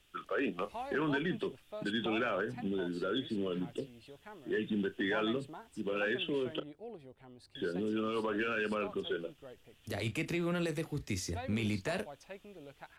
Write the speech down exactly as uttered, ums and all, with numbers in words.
del país, ¿no? Es un delito, delito grave, un gravísimo delito, y hay que investigarlo, y para eso está... Yo no veo para qué van a llamar al COSENA. Ya, ¿y qué tribunales de justicia? ¿Militar